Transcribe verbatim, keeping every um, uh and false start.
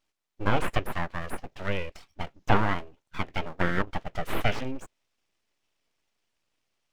Most observers agreed that Doran had been robbed of the decisions